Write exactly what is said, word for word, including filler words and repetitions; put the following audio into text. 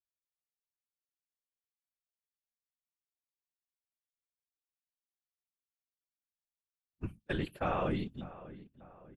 Delicado y,